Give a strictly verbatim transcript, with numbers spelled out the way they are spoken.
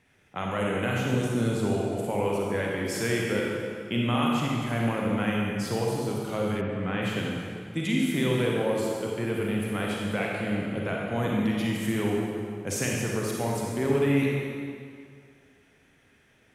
um, radio national listeners or, or followers of the A B C, but in March you became one of the main sources of COVID information. Did you feel there was a bit of an information vacuum at that point, and did you feel a sense of responsibility?